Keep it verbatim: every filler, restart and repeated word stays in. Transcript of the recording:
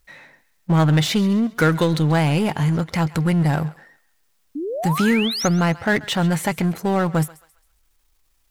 While the machine gurgled away, I looked out the window. The view from my perch on the second floor was